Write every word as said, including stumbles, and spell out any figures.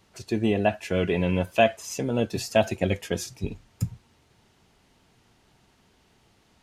to the electrode in an effect similar to static electricity.